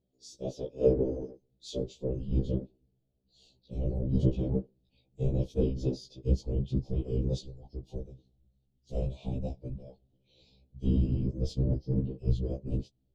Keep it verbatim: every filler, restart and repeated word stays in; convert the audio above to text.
That's it. It will search for the user and our user table, and if they exist, it's going to create a listener record for them and hide that window. The listener record is what makes